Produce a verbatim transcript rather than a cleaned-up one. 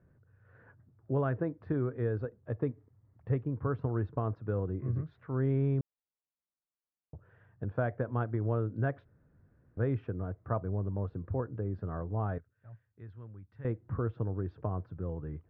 Well, I think, too, is I think taking personal responsibility mm-hmm. is extreme. In fact, that might be one of the next innovation, probably one of the most important days in our life, yeah. is when we take personal responsibility